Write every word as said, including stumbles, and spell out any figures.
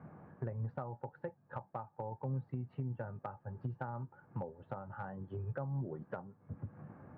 零售服飾及百貨公司簽賬百分之三無上限現金回贈。